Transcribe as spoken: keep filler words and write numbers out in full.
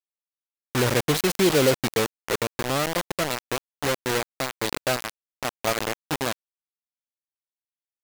Los recursos hidrológicos que continúan básicamente los ríos San Cayetano, San Pablo y Blanco.